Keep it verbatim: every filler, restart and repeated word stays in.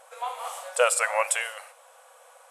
Testing one, two.